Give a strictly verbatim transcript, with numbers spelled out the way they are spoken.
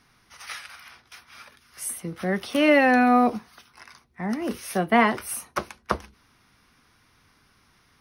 Super cute. All right, so that's